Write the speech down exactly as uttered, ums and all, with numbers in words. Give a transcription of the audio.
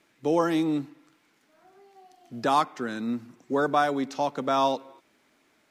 boring doctrine whereby we talk about